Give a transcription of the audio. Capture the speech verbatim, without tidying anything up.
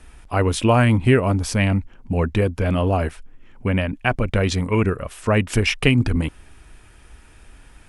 I was lying here on the sand, more dead than alive, when an appetizing odor of fried fish came to me.